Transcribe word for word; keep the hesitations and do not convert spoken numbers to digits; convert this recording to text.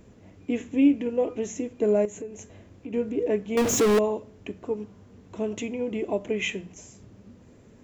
If we do not receive the license, it will be against the law to com- continue the operations.